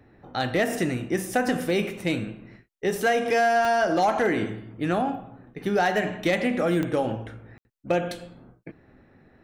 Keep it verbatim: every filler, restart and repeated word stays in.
Uh, destiny is such a vague thing. It's like a lottery, you know? Like you either get it or you don't. But